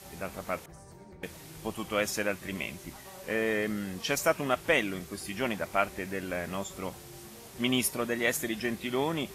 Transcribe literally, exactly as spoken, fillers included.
e d'altra parte è potuto essere altrimenti. Ehm, c'è stato un appello in questi giorni da parte del nostro Ministro degli Esteri Gentiloni